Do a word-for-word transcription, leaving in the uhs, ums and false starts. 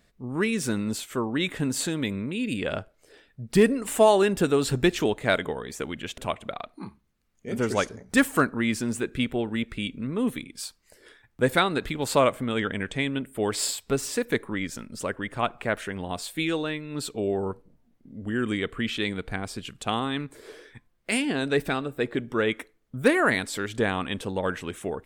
reasons for reconsuming media didn't fall into those habitual categories that we just talked about. Hmm. There's like different reasons that people repeat movies. They found that people sought out familiar entertainment for specific reasons, like recapturing lost feelings or weirdly appreciating the passage of time. And they found that they could break their answers down into largely four